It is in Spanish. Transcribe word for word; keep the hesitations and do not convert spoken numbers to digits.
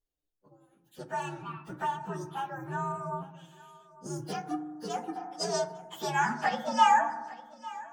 Si pueden, si pueden publicar o no. Y yo, yo, y si no, por ese lado.